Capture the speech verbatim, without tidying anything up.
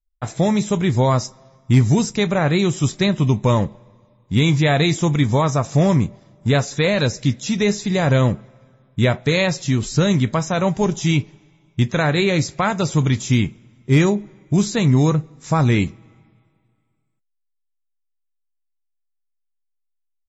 a fome sobre vós, e vos quebrarei o sustento do pão, e enviarei sobre vós a fome, e as feras que te desfilharão, e a peste e o sangue passarão por ti, e trarei a espada sobre ti. Eu, o Senhor, falei.